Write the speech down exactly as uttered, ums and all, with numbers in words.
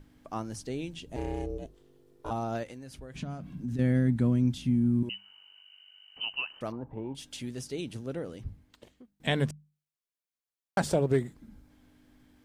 on the stage, and uh, in this workshop, they're going to from the page to the stage, literally. And it's that'll be